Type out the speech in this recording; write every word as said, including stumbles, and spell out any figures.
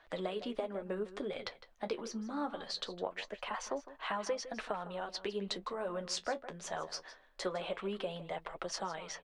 The lady then removed the lid, and it was marvellous to watch the castle, houses and farmyards begin to grow and spread themselves till they had regained their proper size.